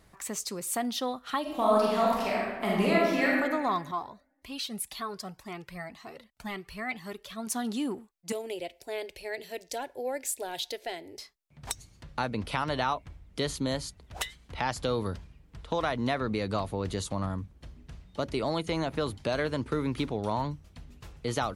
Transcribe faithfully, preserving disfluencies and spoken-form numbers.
access to essential, high-quality health care, and they're here for the long haul. Patients count on Planned Parenthood. Planned Parenthood counts on you. Donate at planned parenthood dot org slash defend. I've been counted out, dismissed, passed over, told I'd never be a golfer with just one arm. But the only thing that feels better than proving people wrong is out